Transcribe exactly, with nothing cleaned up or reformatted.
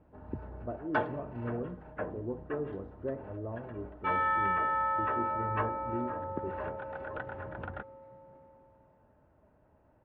but it is not known that the worker was dragged along with the machine, which is remotely operated.